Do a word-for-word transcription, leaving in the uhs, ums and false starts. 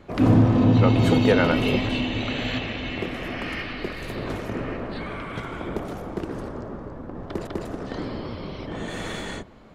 Çok çok gelenek.